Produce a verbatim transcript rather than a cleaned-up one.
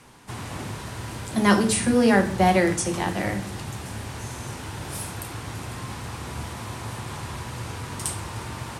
and that we truly are better together.